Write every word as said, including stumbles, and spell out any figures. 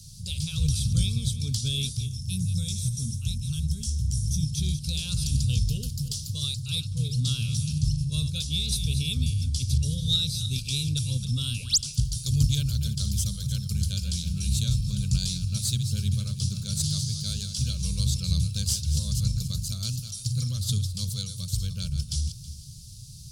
That Howard Springs would be increased from eight hundred to two thousand people by April, May. Well, I've got news for him. It's almost the end of May. Kemudian akan kami sampaikan berita dari Indonesia mengenai nasib dari para petugas K P K yang tidak lolos dalam tes wawasan kebangsaan, termasuk Novel Baswedan.